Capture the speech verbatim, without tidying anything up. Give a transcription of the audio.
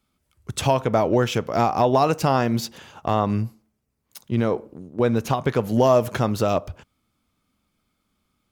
talk about worship. Uh, a lot of times, um, you know, when the topic of love comes up,